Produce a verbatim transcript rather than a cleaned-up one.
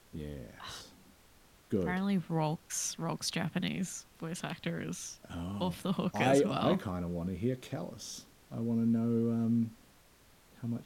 Yes. Good. Apparently Rolk's, Rolk's Japanese voice actor is oh, off the hook I, as well. I kind of want to hear Callus. I want to know um, how much